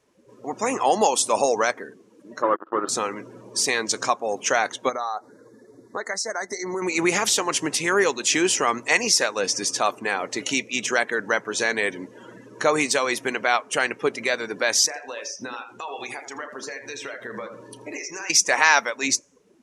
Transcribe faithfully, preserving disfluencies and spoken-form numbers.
We're playing almost the whole record, Color Before the Sun, sans a couple tracks. But uh, like I said, I th- when we, we have so much material to choose from, any set list is tough now to keep each record represented. And Coheed's always been about trying to put together the best set list, not, oh, well, we have to represent this record. But it is nice to have at least